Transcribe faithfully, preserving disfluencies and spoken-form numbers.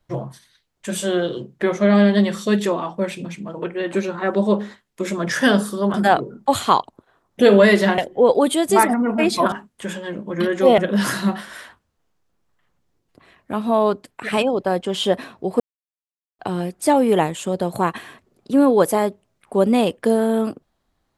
就是比如说让让让你喝酒啊或者什么什么的，我觉得就是还有包括不是什么劝喝嘛，就不好。对我也这样觉得，我我觉得这种晚上就会非常好了，就是那种我觉得就对。觉得然后还有的就是我会。呃，教育来说的话，因为我在国内跟